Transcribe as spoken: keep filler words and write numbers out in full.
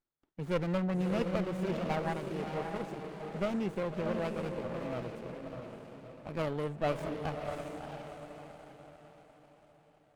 He said, and then when you make that decision, I want to be a good person, then you say, okay, what do I got to do? What do I got to do? I got to live by some ethics.